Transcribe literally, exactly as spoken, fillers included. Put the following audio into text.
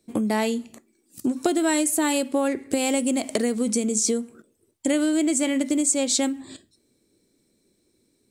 ഉണ്ടായി. മുപ്പത് വയസ്സായപ്പോൾ പേലഗിന് റവു ജനിച്ചു. റവുവിൻ്റെ ജനനത്തിന് ശേഷം